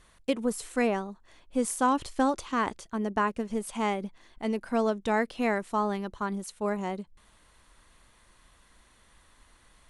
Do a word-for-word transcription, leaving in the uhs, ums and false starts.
It was frail, his soft felt hat on the back of his head, and the curl of dark hair falling upon his forehead.